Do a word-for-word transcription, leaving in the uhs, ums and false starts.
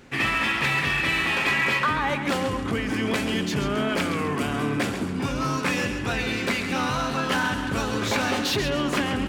I go crazy when you turn around. Move it, baby, come a lot closer. Chills and